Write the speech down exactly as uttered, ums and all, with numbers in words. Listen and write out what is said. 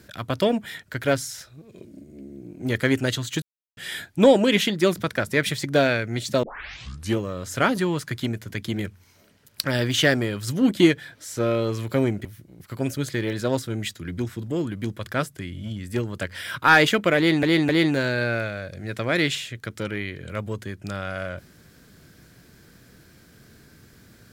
А потом как раз... Не, ковид начался чуть... Но мы решили делать подкаст. Я вообще всегда мечтал делать с радио, с какими-то такими э, вещами в звуке, с э, звуковыми. В каком-то смысле реализовал свою мечту. Любил футбол, любил подкасты и сделал вот так. А еще параллельно, параллельно, параллельно у меня товарищ, который работает на...